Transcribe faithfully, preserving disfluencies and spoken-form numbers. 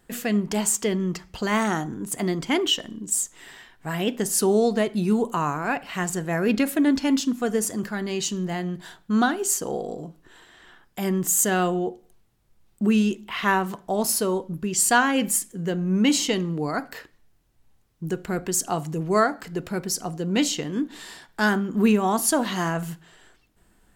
different destined plans and intentions, right? The soul that you are has a very different intention for this incarnation than my soul. And so we have also, besides the mission work, the purpose of the work, the purpose of the mission, um, we also have